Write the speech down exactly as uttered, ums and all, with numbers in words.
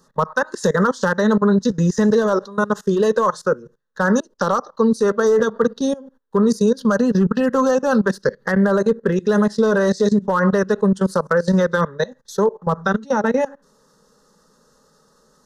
మొత్తానికి second half start అయినప్పటి నుంచి డీసెంట్ గా వెళ్తుందన్న ఫీల్ అయితే వస్తుంది. కానీ తర్వాత కొంతసేపు అయ్యేటప్పటికి కొన్ని సీన్స్ మరీ రిపిటేటివ్ గా అయితే అనిపిస్తాయి. అండ్ అలాగే ప్రీ క్లైమాక్స్ లో రేస్ చేసిన పాయింట్ అయితే కొంచెం సర్ప్రైజింగ్ అయితే ఉంది. సో మొత్తానికి అలాగే